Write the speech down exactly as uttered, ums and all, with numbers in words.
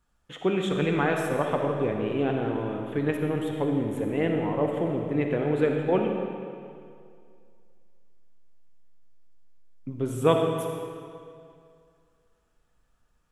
مش كل اللي شغالين معايا الصراحة برضو، يعني ايه، انا في ناس منهم صحابي من زمان واعرفهم والدنيا تمام وزي الفل. بالظبط.